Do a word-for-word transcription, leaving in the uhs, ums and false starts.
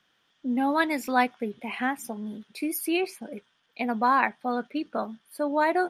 No one is likely to hassle me too seriously in a bar full of people, so why don't